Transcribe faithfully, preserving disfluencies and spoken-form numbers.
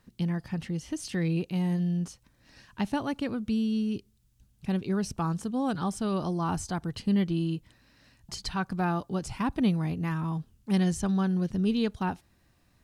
in our country's history. And I felt like it would be kind of irresponsible and also a lost opportunity to talk about what's happening right now. And as someone with a media platform,